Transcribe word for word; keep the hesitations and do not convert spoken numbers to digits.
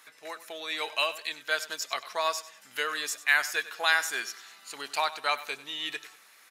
portfolio of investments across various asset classes. So we've talked about the need